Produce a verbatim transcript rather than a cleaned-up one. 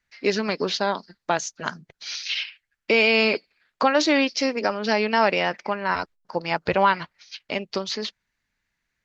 Y eso me gusta bastante. Eh, con los ceviches, digamos, hay una variedad con la comida peruana. Entonces,